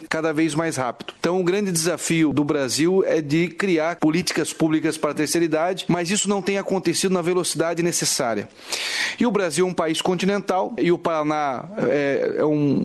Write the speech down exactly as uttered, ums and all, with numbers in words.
cada vez mais rápido. Então, o grande desafio do Brasil é de criar políticas públicas para a terceira idade, mas isso não tem acontecido na velocidade necessária. E o Brasil é um país continental e o Paraná é, é um